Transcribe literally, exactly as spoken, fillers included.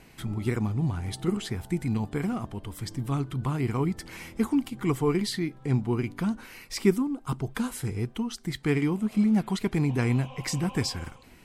του Γερμανού μαέστρου σε αυτή την όπερα από το φεστιβάλ του Bayreuth έχουν κυκλοφορήσει εμπορικά σχεδόν από κάθε έτος της περίοδου χίλια εννιακόσια πενήντα ένα με εξήντα τέσσερα.